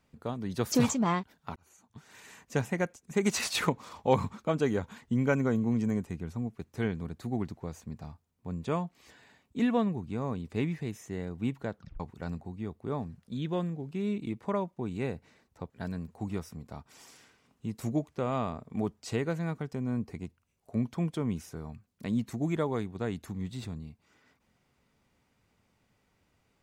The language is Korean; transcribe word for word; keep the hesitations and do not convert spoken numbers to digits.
그러니까 너 잊었어. 졸지 마. 알았어. 자, 세가, 세계 최초, 어, 깜짝이야. 인간과 인공지능의 대결 선곡 배틀 노래 두 곡을 듣고 왔습니다. 먼저 일 번 곡이요. 이 베이비페이스의 We've Got Love라는 곡이었고요. 이 번 곡이 이 폴아웃보이의 더라는 곡이었습니다. 이 두 곡 다 뭐 제가 생각할 때는 되게 공통점이 있어요. 이 두 곡이라고 하기보다 이 두 뮤지션이